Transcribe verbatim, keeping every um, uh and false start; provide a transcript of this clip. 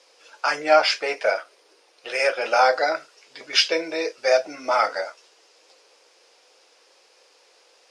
Ein Jahr später. Leere Lager, die Bestände werden mager.